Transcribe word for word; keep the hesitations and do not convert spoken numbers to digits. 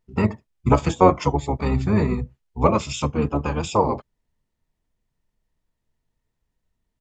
architecte. Il a fait ça durant son P F A et voilà, ça, ça peut être intéressant.